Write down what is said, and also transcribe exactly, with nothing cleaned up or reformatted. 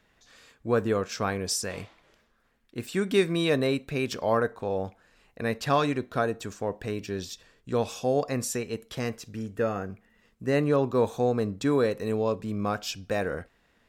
what you're trying to say. If you give me an eight-page article and I tell you to cut it to four pages, you'll hold and say it can't be done. Then you'll go home and do it and it will be much better.